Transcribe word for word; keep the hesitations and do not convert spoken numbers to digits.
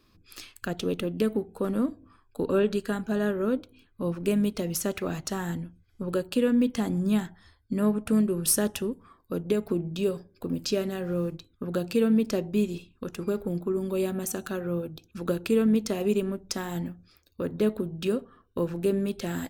kati wetodde ku kkono ku Old Kampala Road ovuga emita bisatu ataano ovuga kilomita nnya n'obutundu busatu odde ku ddyo ku Mityana Road ovuga kilomita bbiri otuuke ku nkulungo ya Masaka Road ovuga kilomita abiri mu ttaano odde ku ddyo ovuga emita